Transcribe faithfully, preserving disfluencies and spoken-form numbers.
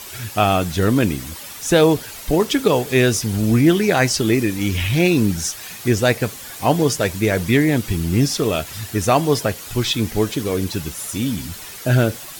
uh, Germany. So Portugal is really isolated. It hangs, is like a almost like the Iberian Peninsula is almost like pushing Portugal into the sea. Uh,